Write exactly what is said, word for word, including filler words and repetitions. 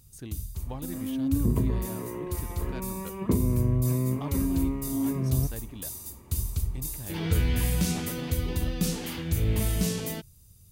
സിൽ വളരെ വിഷാദരോഗിയായ ഒരു ചെറുപ്പക്കാരനുണ്ട്. അവരുമായി ആരും സംസാരിക്കില്ല. എനിക്ക് അയാളോട്